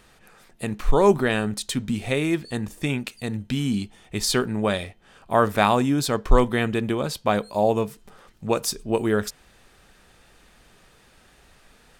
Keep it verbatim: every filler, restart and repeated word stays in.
and programmed to behave and think and be a certain way. Our values are programmed into us by all of what's what we are